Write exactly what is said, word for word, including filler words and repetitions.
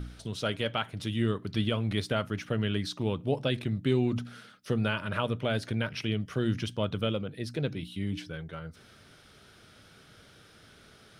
say get back into Europe with the youngest average Premier League squad, what they can build from that and how the players can naturally improve just by development is going to be huge for them going forward.